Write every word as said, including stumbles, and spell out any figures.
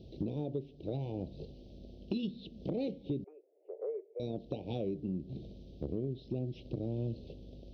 Knabe sprach: Ich breche dich, Röte auf der Heiden. Rußland sprach: